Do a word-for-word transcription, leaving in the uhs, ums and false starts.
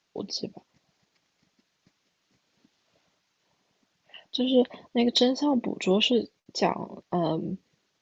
估计吧。就是那个真相捕捉是讲，嗯，